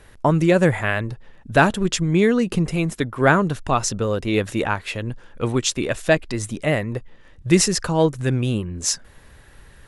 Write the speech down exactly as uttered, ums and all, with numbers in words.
On the other hand, that which merely contains the ground of possibility of the action, of which the effect is the end, this is called the means.